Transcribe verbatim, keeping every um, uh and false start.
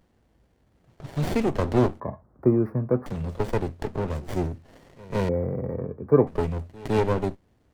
走るかどうかという選択肢に残されておらず、えー、トロッコに乗っておられ